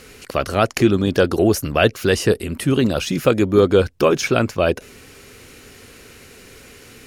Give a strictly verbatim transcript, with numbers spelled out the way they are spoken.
Quadratkilometer großen Waldfläche im Thüringer Schiefergebirge deutschlandweit